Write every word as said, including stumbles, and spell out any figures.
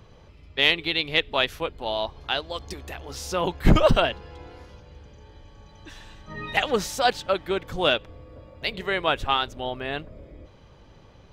Man getting hit by football. I love, dude, that was so good. That was such a good clip. Thank you very much, Hans Mole, man.